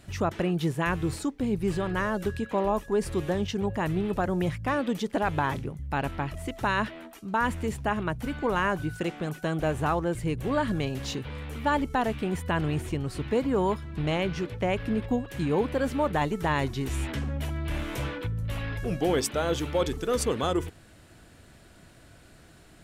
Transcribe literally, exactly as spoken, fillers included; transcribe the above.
O aprendizado supervisionado que coloca o estudante no caminho para o mercado de trabalho. Para participar, basta estar matriculado e frequentando as aulas regularmente. Vale para quem está no ensino superior, médio, técnico e outras modalidades. Um bom estágio pode transformar o